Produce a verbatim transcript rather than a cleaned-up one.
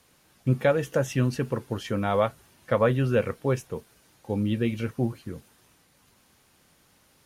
En cada estación se proporcionaba caballos de repuesto, comida y refugio.